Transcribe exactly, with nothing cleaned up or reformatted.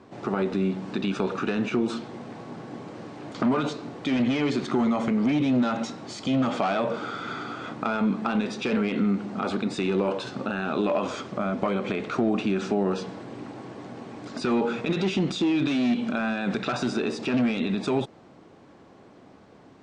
provide the, the default credentials. And what it's doing here is it's going off and reading that schema file, um, and it's generating, as we can see, a lot, uh, a lot of uh, boilerplate code here for us. So, in addition to the uh, the classes that it's generated, it's also